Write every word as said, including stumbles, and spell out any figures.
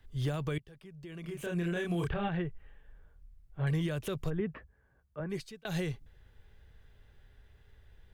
या बैठकीत देणगीचा निर्णय मोठा आहे आणि याचं फलित अनिश्चित आहे.